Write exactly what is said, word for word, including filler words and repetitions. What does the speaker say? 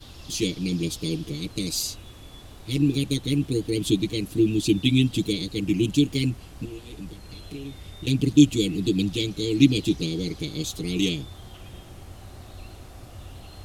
usia enam belas tahun ke atas. Han mengatakan program suntikan flu musim dingin juga akan diluncurkan mulai empat April yang bertujuan untuk menjangkau lima juta warga Australia.